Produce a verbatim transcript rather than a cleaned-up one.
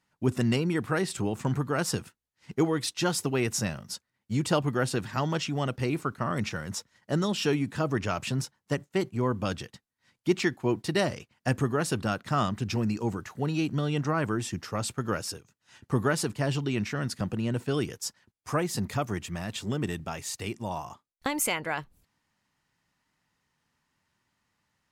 with the Name Your Price tool from Progressive. It works just the way it sounds. You tell Progressive how much you want to pay for car insurance, and they'll show you coverage options that fit your budget. Get your quote today at Progressive dot com to join the over twenty-eight million drivers who trust Progressive. Progressive Casualty Insurance Company and Affiliates. Price and coverage match limited by state law. I'm Sandra.